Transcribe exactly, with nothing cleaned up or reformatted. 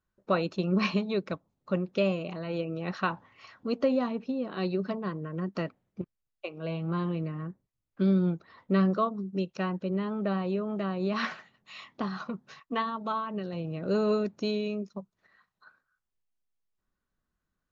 ปล่อยทิ้งไว้อยู่กับคนแก่อะไรอย่างเงี้ยค่ะวิแตยายพี่อะอายุขนาดนั้นนะแต่แข็งแรงมากเลยนะอืมนางก็มีการไปนั่งดายย่งดายหญ้าตามหน้าบ้านอะไรอย่างเงี้ยเออจริงเขา